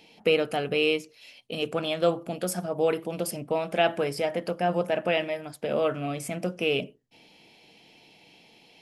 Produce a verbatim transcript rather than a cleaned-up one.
pero tal vez eh, poniendo puntos a favor y puntos en contra, pues ya te toca votar por el menos peor, ¿no? Y siento que